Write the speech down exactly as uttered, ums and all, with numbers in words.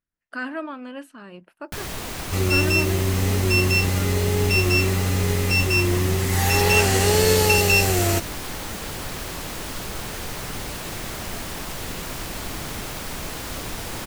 kahramanlara sahip. Fakat kahramanların